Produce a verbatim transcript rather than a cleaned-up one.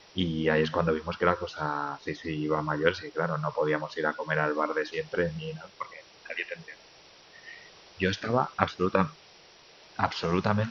Y ahí es cuando vimos que la cosa sí, sí iba a mayores y claro, no podíamos ir a comer al bar de siempre ni nada, porque nadie tendría. Yo estaba absoluta, absolutamente